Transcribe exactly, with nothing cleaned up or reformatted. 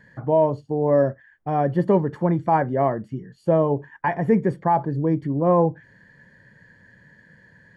balls for uh, just over twenty-five yards here. So I, I think this prop is way too low.